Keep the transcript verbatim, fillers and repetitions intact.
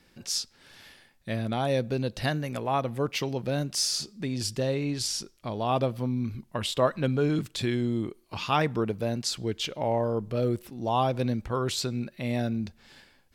And I have been attending a lot of virtual events these days. A lot of them are starting to move to hybrid events, which are both live and in person, and